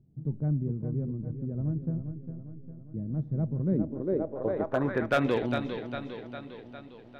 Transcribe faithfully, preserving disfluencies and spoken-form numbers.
cambie el gobierno en Castilla-La Mancha, y además será por ley. Porque están intentando...